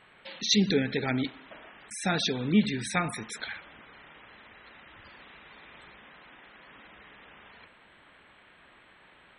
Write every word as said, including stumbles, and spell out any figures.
信徒への手紙さん章にじゅうさん節から。